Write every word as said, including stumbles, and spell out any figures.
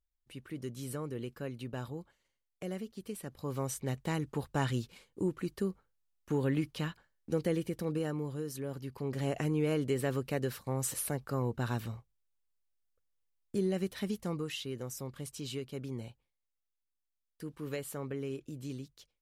Depuis plus de dix ans de l'école du barreau, elle avait quitté sa Provence natale pour Paris, ou plutôt pour Lucas, dont elle était tombée amoureuse lors du congrès annuel des avocats de France cinq ans auparavant. Il l'avait très vite embauchée dans son prestigieux cabinet. Tout pouvait sembler idyllique